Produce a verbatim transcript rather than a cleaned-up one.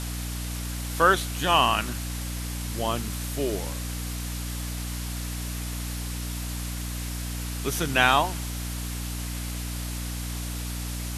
First John one four. Listen now.